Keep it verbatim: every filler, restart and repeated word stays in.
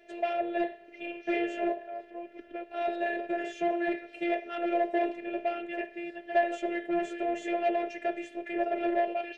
spalle, il peso contro tutte le persone che hanno i loro conti nelle banche, penso che questo sia una logica distruttiva dell'Europa.